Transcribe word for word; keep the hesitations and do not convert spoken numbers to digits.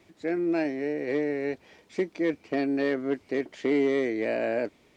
Sen sikket henne vette trea